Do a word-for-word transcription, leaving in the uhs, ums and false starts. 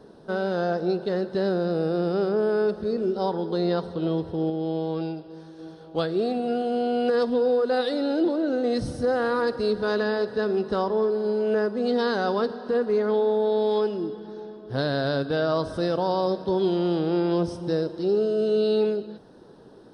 ملائكة في الأرض يخلفون وإنه لعلم للساعة فلا تمترن بها واتبعون هذا صراط مستقيم